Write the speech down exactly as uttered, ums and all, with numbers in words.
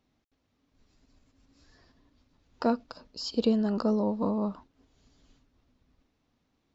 как сиреноголового